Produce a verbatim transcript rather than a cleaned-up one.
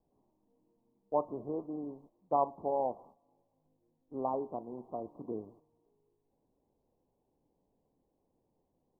what a heavy downpour of light and insight today.